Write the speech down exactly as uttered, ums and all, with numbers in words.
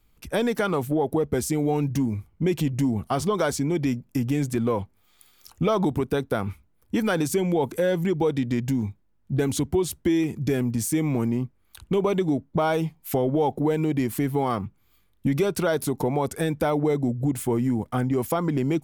any kind of work where person won't do, make it do, as long as you know they against the law. Law go protect them. If not the same work everybody they do, them suppose pay them the same money. Nobody go buy for work where no they favor them. You get right to come out, enter where go good for you and your family, make